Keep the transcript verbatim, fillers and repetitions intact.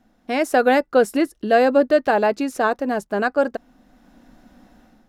हें सगळें कसलीच लयबद्ध तालाची साथ नासतना करतात.